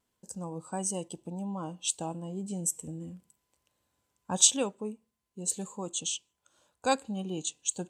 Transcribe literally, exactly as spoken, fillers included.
к новой хозяйке, понимая, что она единственная. Отшлепай, если хочешь. Как мне лечь, чтоб